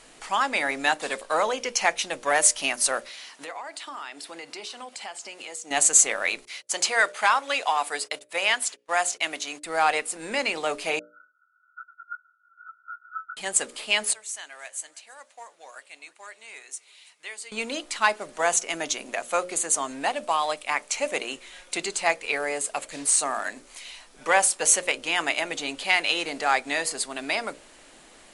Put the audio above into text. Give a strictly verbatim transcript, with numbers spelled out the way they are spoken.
Primary method of early detection of breast cancer, there are times when additional testing is necessary. Sentara proudly offers advanced breast imaging throughout its many locations. Comprehensive Cancer Center at Sentara Port Work in Newport News, there's a unique type of breast imaging that focuses on metabolic activity to detect areas of concern. Breast-specific gamma imaging can aid in diagnosis when a mammogram